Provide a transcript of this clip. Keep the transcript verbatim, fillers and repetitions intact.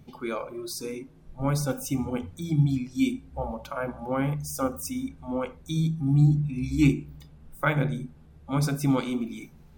Creole, you say, moins senti moins humilié. One more time, moins senti moins humilié. Finally, moins senti moins humilié.